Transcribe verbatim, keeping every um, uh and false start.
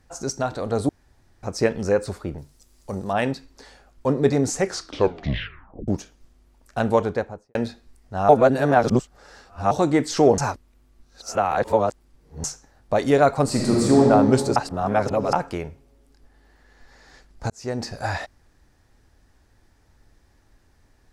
Arzt ist nach der Untersuchung des Patienten sehr zufrieden und meint, und mit dem Sex klappt es gut. Antwortet der Patient, na, Woche geht's schon. Bei ihrer Konstitution, da müsste es mal gehen. Patient, äh,